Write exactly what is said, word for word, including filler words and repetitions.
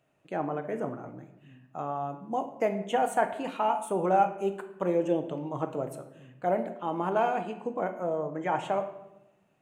की आम्हाला काही जमणार नाही. मग त्यांच्यासाठी हा सोहळा एक प्रयोजन होतं महत्त्वाचं, कारण आम्हाला ही खूप म्हणजे आशा